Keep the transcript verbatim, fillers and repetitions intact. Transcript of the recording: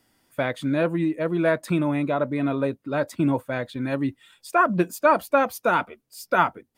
faction. Every every Latino ain't got to be in a Latino faction. Every stop, stop, stop, stop it, stop it.